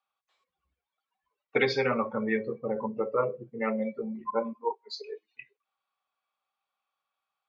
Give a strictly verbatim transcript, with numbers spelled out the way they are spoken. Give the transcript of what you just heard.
Tres eran los candidatos para contratar y finalmente un británico es el elegido.